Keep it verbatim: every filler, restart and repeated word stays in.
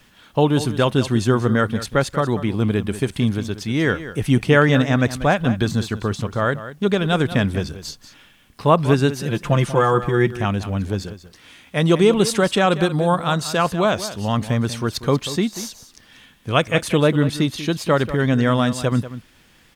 Holders of Delta's Reserve American Express card will be limited to fifteen visits a year. If you carry an Amex Platinum Business or Personal card, you'll get another ten visits. Club visits in a twenty-four hour period count as one visit. And you'll be able to stretch out a bit more on Southwest, long famous for its coach seats. They like extra legroom seats should start appearing on the airline's seven